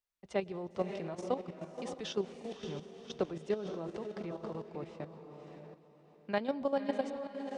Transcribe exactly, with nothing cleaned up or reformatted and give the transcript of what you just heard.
Натягивал тонкий носок и спешил в кухню, чтобы сделать глоток крепкого кофе. На нем была не застегнута